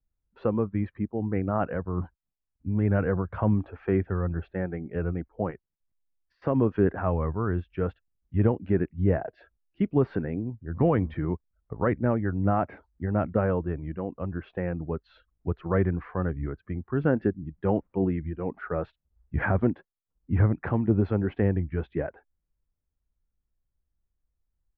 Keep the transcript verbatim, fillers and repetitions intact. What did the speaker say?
some of these people may not ever may not ever come to faith or understanding at any point. Some of it, however, is just you don't get it yet. Keep listening, you're going to, but right now you're not you're not dialed in. You don't understand what's what's right in front of you. It's being presented, and you don't believe, you don't trust. You haven't you haven't come to this understanding just yet.